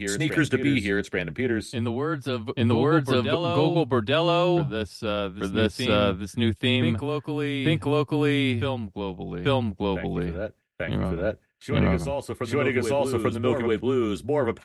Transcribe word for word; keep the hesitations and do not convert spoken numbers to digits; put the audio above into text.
Here Sneakers to Peters. Be here. It's Brandon Peters. In the words of in the Gogo words Bordello, of Gogo Bordello, for this uh, this for this new uh, this new theme. Think locally, think locally, film globally, film globally. Thank you for that. Thank you, you for that. Joining us also from the Joining Milky us also Blues, from the Milky Way Blues, more of a